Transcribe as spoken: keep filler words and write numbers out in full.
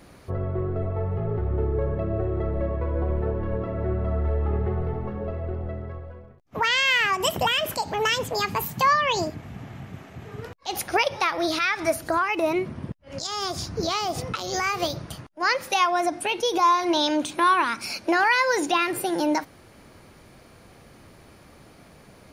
Wow, this landscape reminds me of a story. It's great that we have this garden. Yes, yes, I love it. Once there was a pretty girl named Nora. Nora was dancing in the